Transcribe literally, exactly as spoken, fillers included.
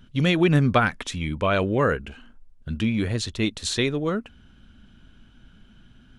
You may win him back to you by a word. And do you hesitate to say the word?